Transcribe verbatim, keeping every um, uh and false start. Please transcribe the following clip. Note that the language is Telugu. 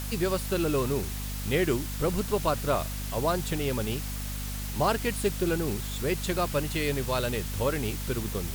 ఈ వ్యవస్థలలోనూ నేడు ప్రభుత్వ పాత్ర అవాంఛనీయమని, మార్కెట్ శక్తులను స్వేచ్ఛగా పనిచేయనివ్వాలనే ధోరణి పెరుగుతోంది.